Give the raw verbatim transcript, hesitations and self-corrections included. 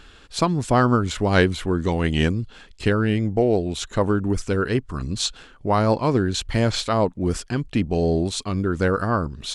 Some farmers' wives were going in, carrying bowls covered with their aprons, while others passed out with empty bowls under their arms.